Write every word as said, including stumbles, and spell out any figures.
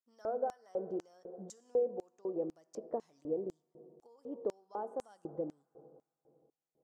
ನಾಗಾಲ್ಯಾಂಡಿನ ಜುನ್ವೆಬೋಟೋ ಎಂಬ ಚಿಕ್ಕ ಹಳ್ಳಿಯಲ್ಲಿ ಕೋಹಿತೋ ವಾಸವಾಗಿದ್ದನು.